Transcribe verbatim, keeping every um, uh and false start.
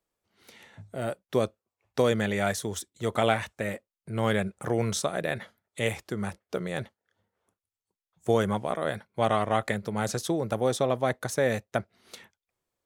Tuo toimeliaisuus, joka lähtee noiden runsaiden, ehtymättömien voimavarojen varaan rakentumaan. Ja se suunta voisi olla vaikka se, että